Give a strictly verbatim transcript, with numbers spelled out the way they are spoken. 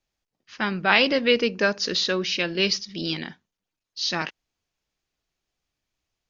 Fan beide wit ik dat se sosjalist wiene, Sar.